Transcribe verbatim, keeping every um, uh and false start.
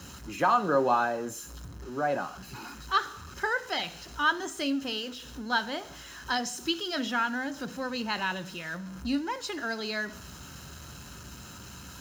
genre-wise, right on. Ah, perfect. On the same page. Love it. Uh, speaking of genres, before we head out of here, you mentioned earlier